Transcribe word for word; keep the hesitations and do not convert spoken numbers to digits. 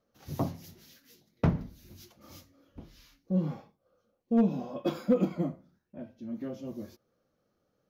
Oh. Oh. Eh, ci manca solo questo.